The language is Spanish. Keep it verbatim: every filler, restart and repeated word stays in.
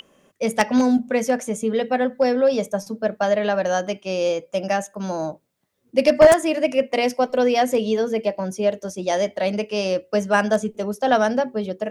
está como un precio accesible para el pueblo y está súper padre, la verdad, de que tengas como de que puedas ir de que tres, cuatro días seguidos de que a conciertos y ya de traen de que, pues, bandas, si te gusta la banda, pues yo te